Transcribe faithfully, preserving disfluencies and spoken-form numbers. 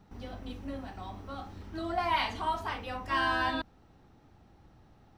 เยอะนิดนึงอะเนาะก็รู้แหละชอบสายเดียวกัน